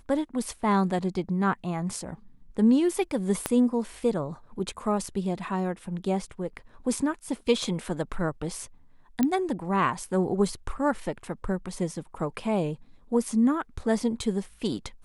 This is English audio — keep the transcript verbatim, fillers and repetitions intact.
but it was found that it did not answer. The music of the single fiddle, which Crosby had hired from Guestwick, was not sufficient for the purpose, and then the grass, though it was perfect for purposes of croquet, was not pleasant to the feet